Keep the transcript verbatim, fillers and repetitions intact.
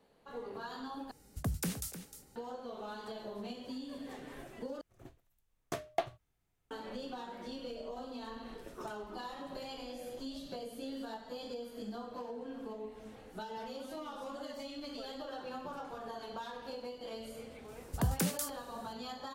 Urbano, Córdoba, Giacometti, Andívar, Gibe, Oña, Paucar, Pérez, Quispe, Silva, Telles, Tinoco, Ulco, Valareso, aborde de inmediato el avión por la puerta de embarque B tres, pasajero de la compañía